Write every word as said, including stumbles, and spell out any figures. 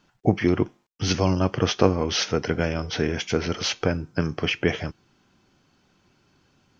Upiór zwolna prostował swe drgające jeszcze z rozpędnym pośpiechem